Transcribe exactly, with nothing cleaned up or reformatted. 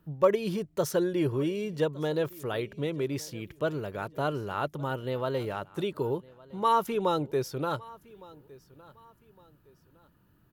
बड़ी ही तसल्ली हुई जब मैंने फ़्लाइट में मेरी सीट पर लगातार लात मारने वाले यात्री को माफी माँगते सुना।